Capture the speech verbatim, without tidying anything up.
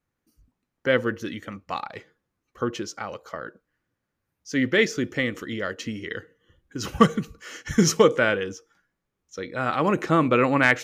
beverage that you can buy, purchase a la carte. So you're basically paying for E R T here, is what is what that is. It's like, uh, I want to come, but I don't want to actually